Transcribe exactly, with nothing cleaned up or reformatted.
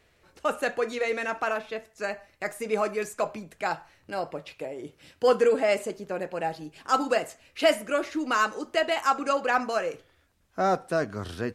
To se podívejme na pana ševce, jak si vyhodil z kopítka. No počkej, po druhé se ti to nepodaří. A vůbec, šest grošů mám u tebe a budou brambory. A tak řeď